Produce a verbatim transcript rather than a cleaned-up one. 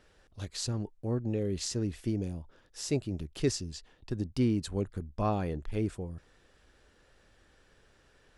like some ordinary silly female sinking to kisses, to the deeds one could buy and pay for.